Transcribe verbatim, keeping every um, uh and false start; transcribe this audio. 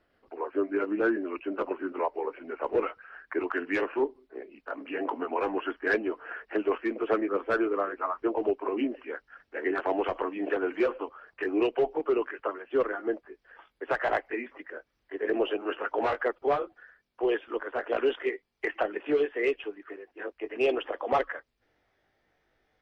la población de Ávila y en el ochenta por ciento de la población de Zamora. Creo que el Bierzo, eh, y también conmemoramos este año el doscientos aniversario de la declaración como provincia, de aquella famosa provincia del Bierzo, que duró poco pero que estableció realmente esa característica que tenemos en nuestra comarca actual, pues lo que está claro es que estableció ese hecho diferencial que tenía nuestra comarca.